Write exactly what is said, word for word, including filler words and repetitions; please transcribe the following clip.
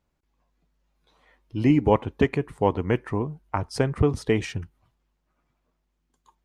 Lee bought a ticket for the Metro at Central Station.